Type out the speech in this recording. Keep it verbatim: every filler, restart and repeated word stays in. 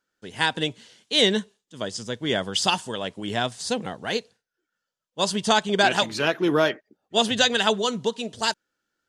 happening in devices like we have, or software like we have, Sonar, right? We'll also be talking about That's how exactly right. We'll also be talking about how one booking platform